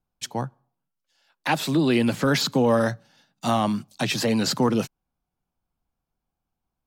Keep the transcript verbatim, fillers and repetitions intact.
score? Absolutely. In the first score, um, I should say in the score to the